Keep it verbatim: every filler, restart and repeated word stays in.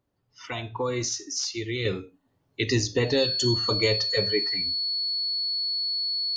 Francois Cyrielle, it is better to forget everything.